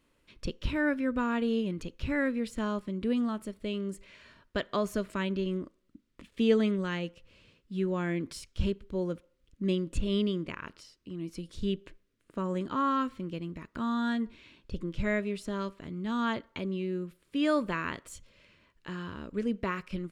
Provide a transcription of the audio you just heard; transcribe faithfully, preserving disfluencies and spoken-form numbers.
take care of your body and take care of yourself and doing lots of things, but also finding, feeling like you aren't capable of maintaining that, you know, so you keep falling off and getting back on, taking care of yourself and not, and you feel that uh, really back and